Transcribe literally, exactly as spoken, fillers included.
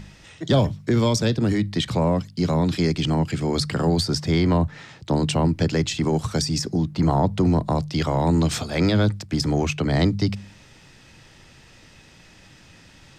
Ja, über was reden wir heute, ist klar. Iran-Krieg ist nach wie vor ein grosses Thema. Donald Trump hat letzte Woche sein Ultimatum an die Iraner verlängert, bis am Ostermontag.